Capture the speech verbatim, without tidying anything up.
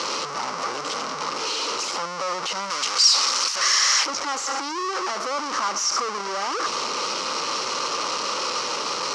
Sunday challenges. It has been a very hard school year.